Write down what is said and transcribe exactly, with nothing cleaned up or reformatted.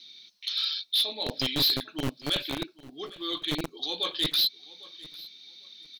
Some of these include metal, woodworking, robotics,